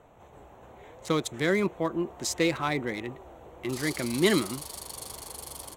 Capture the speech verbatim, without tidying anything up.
So it's very important to stay hydrated and drink a minimum